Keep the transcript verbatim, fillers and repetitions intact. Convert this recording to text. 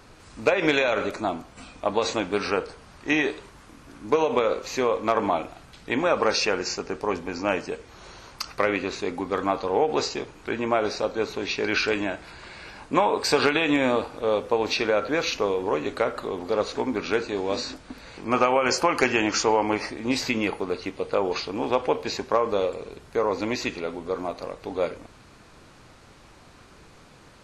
Дай миллиардик нам, областной бюджет, и было бы все нормально. И мы обращались с этой просьбой, знаете, в правительстве к губернатору области, принимали соответствующее решение. Но, к сожалению, получили ответ, что вроде как в городском бюджете у вас надавали столько денег, что вам их нести некуда, типа того, что, ну, за подписью, правда, первого заместителя губернатора Тугарина.